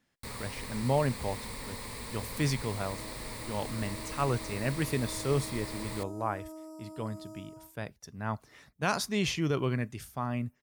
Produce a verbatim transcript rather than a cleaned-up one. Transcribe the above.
aggression, and more importantly, your physical health, your mentality, and everything associated with your life is going to be affected. Now, that's the issue that we're going to define